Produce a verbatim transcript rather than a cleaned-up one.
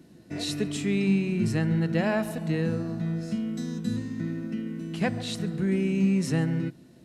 Catch the trees and the daffodils, catch the breeze and